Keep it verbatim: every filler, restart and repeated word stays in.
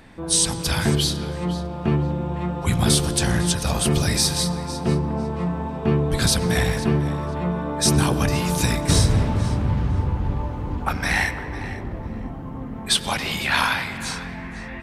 Sometimes we must return to those places, because a man is not what he thinks. A man is what he hides.